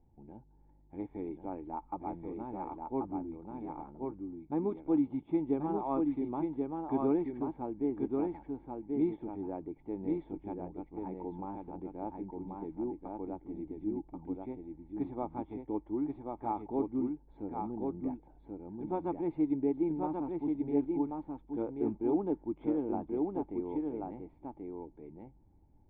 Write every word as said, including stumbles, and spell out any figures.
Una, referitoare la abandonarea acordului cu mai mulți politicieni germani au afirmat că doresc să salveze că doresc să salveze ministrul federal de externe social-democratul Heiko Maas a declarat într-un interviu acordat televiziunii publice că se va face totul ca acordul să rămână în viață. În fața presei din Berlin, Maas a spus miercuri că împreună cu celelalte state europene